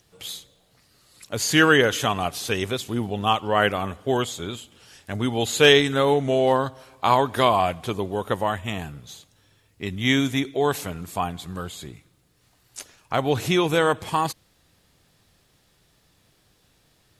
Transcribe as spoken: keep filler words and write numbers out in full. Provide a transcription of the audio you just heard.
Assyria shall not save us. We will not ride on horses, and we will say no more, our God, to the work of our hands. In you the orphan finds mercy. I will heal their apostasy.